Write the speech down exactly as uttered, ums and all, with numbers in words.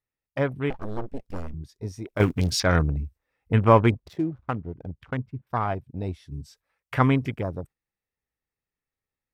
Every Olympic Games is the opening ceremony, involving two hundred twenty-five nations coming together